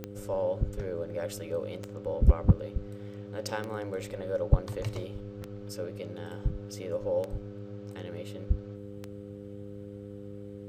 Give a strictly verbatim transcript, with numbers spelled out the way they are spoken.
fall through and actually go into the bowl properly. On the timeline, we're just going to go to one fifty so we can uh, see the whole animation.